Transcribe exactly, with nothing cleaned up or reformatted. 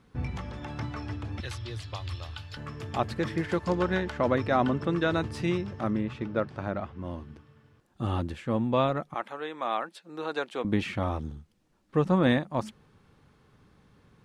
SBS Bangla. আজকের শীর্ষ খবরে সবাইকে আমন্ত্রণ জানাচ্ছি। আমি শিকদার তাহের আহমদ। আজ সোমবার আঠারোই মার্চ দু হাজার চব্বিশ সাল। প্রথমে